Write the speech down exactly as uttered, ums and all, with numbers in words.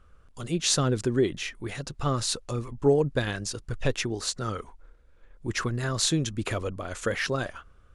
On each side of the ridge we had to pass over broad bands of perpetual snow, which were now soon to be covered by a fresh layer.